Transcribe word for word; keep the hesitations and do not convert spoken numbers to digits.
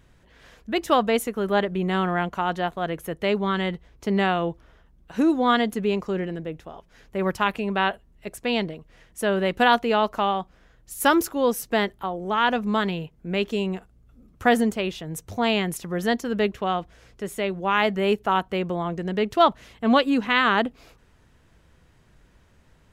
The Big twelve basically let it be known around college athletics that they wanted to know who wanted to be included in the Big twelve. They were talking about expanding. So they put out the all-call. Some schools spent a lot of money making presentations, plans to present to the Big twelve to say why they thought they belonged in the Big twelve. And what you had